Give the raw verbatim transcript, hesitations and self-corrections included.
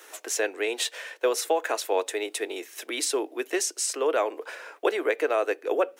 percent range that was forecast for twenty twenty-three. So with this slowdown, what do you reckon are the what